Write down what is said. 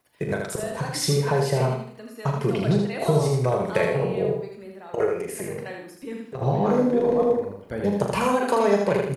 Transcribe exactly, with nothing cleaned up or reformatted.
で、なんかそのタクシー配車アプリの個人版みたいなのもあるんですよ。あれは、やっぱ単価はやっぱり